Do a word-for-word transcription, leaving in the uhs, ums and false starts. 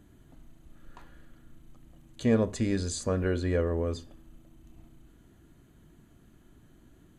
Candle T is as slender as he ever was.